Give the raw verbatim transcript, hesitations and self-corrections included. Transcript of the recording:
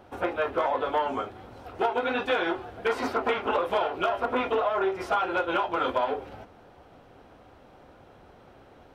I think they've got at the moment. What we're going to do, this is for people that vote, not for people that already decided that they're not going to vote.